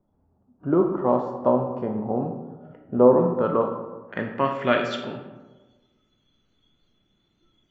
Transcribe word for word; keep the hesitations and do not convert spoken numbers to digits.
Blue Cross Thong Kheng Home, Lorong Telok, and Pathlight School.